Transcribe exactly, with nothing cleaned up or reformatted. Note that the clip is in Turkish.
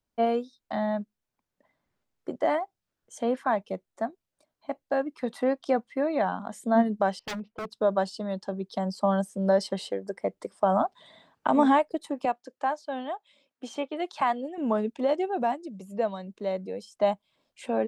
Şey, e, bir de şeyi fark ettim. Hep böyle bir kötülük yapıyor ya. Aslında hani başlangıçta hiç böyle başlamıyor tabii ki. Yani sonrasında şaşırdık ettik falan. Ama her kötülük yaptıktan sonra bir şekilde kendini manipüle ediyor ve bence bizi de manipüle ediyor. İşte şöyle